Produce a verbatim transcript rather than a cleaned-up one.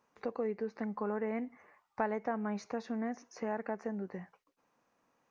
Gustuko dituzten koloreen paleta maiztasunez zeharkatzen dute.